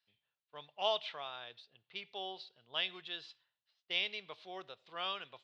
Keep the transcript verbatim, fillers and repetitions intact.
from all tribes and peoples and languages, standing before the throne and before